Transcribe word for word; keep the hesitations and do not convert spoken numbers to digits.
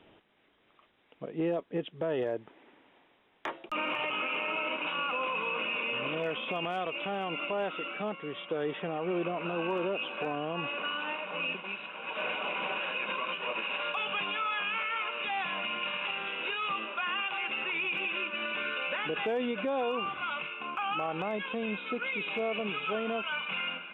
But yep, it's bad. And there's some out-of-town classic country station. I really don't know where that's from. But there you go, my nineteen sixty-seven Zenith